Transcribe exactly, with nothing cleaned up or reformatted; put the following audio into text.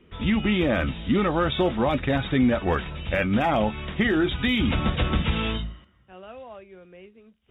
U B N, Universal Broadcasting Network. And now, here's Dee. Hello, all you amazing